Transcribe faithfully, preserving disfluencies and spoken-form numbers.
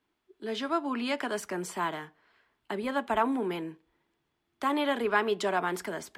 La jove volia que descansara. Havia de parar un moment. Tant era arribar mitja hora abans que despertés.